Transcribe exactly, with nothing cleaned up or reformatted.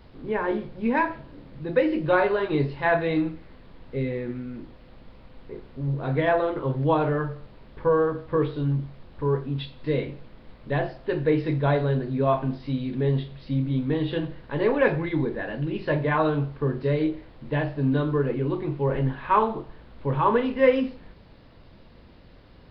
yeah, you, you have the basic guideline is having um, a gallon of water per person per each day. That's the basic guideline that you often see men see being mentioned, and I would agree with that. At least a gallon per day. That's the number that you're looking for. And how for how many days?